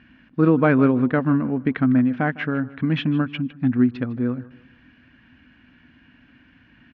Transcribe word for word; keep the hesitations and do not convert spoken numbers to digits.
Little by little, the government will become manufacturer, commission merchant, and retail dealer.